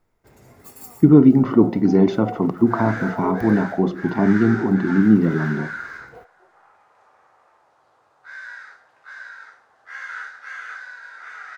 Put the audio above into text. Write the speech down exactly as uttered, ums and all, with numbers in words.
Überwiegend flog die Gesellschaft vom Flughafen Faro nach Großbritannien und in die Niederlande.